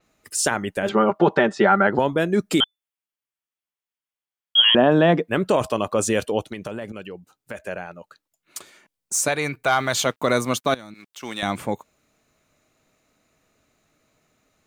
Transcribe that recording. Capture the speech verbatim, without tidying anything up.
számításban, a potenciál megvan bennük, ki jelenleg nem tartanak azért ott, mint a legnagyobb veteránok. Szerintem, és akkor ez most nagyon csúnyán fog